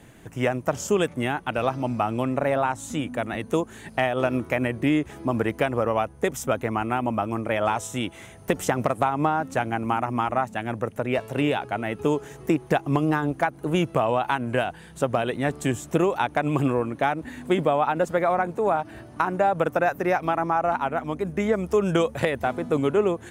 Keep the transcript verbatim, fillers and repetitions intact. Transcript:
Bagian tersulitnya adalah membangun relasi. Karena itu Ellen Kennedy memberikan beberapa tips bagaimana membangun relasi. Tips yang pertama, jangan marah-marah, jangan berteriak-teriak. Karena itu tidak mengangkat wibawa Anda. Sebaliknya justru akan menurunkan wibawa Anda sebagai orang tua. Anda berteriak-teriak, marah-marah, Anda mungkin diam, tunduk. Hei, tapi tunggu dulu.